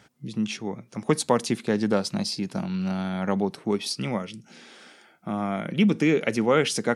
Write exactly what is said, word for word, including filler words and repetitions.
без ничего. Там хоть спортивки Adidas носи, там, на работу в офис, неважно. Либо ты одеваешься как